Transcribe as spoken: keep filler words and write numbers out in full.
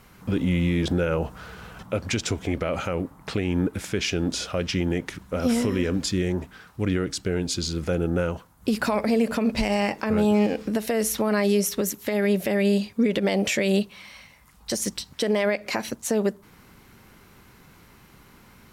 that you use now. I'm just talking about how clean, efficient, hygienic, uh, yeah. fully emptying. What are your experiences of then and now? You can't really compare. I right. mean, the first one I used was very, very rudimentary, just a generic catheter with